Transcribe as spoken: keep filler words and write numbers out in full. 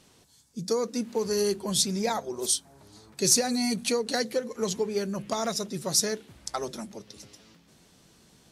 y todo tipo de conciliábulos que se han hecho, que han hecho los gobiernos para satisfacer a los transportistas.